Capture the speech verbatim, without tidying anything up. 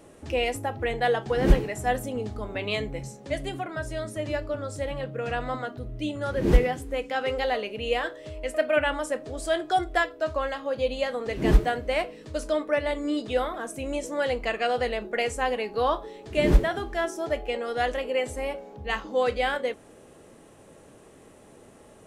que esta prenda la puede regresar sin inconvenientes. Esta información se dio a conocer en el programa matutino de T V Azteca Venga la Alegría. Este programa se puso en contacto con la joyería donde el cantante pues compró el anillo. Asimismo, el encargado de la empresa agregó que en dado caso de que Nodal regrese la joya de